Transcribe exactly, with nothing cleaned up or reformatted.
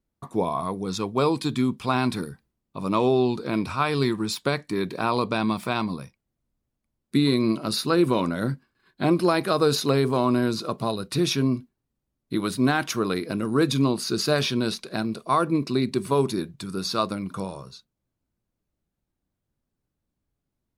Farquhar was a well-to-do planter of an old and highly respected Alabama family. Being a slave owner, and like other slave owners, a politician, he was naturally an original secessionist and ardently devoted to the Southern cause.